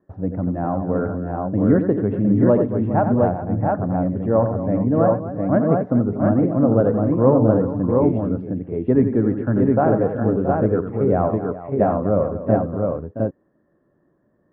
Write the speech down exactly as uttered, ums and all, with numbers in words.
They come now where now in your situation, you're like, you have passive income coming in, but you're also saying, you know what, I'm going to take some of this money, I'm going to let it grow more in the syndication, get a good return inside of it where there's a bigger payout down the road. Down the road.